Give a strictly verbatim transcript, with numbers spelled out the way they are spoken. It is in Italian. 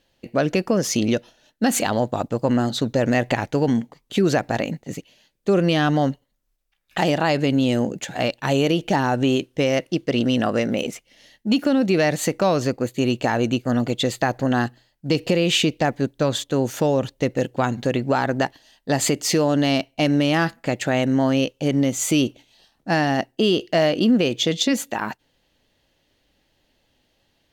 qualche consiglio, ma siamo proprio come un supermercato. Comunque, chiusa parentesi, torniamo ai revenue, cioè ai ricavi per i primi nove mesi. Dicono diverse cose questi ricavi, dicono che c'è stata una decrescita piuttosto forte per quanto riguarda la sezione M H, cioè M O E N C, eh, e eh, invece c'è stata